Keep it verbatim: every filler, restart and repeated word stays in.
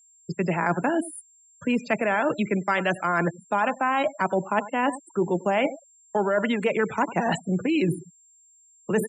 good to have with us. Please check it out. You can find us on Spotify, Apple Podcasts, Google Play, or wherever you get your podcasts. And please listen